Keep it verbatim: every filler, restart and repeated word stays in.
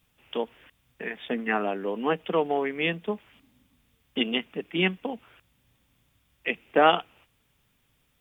eh, señalarlo. Nuestro movimiento en este tiempo está